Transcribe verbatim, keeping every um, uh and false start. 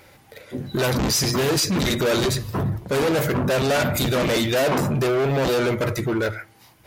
Las necesidades individuales pueden afectar la idoneidad de un modelo en particular.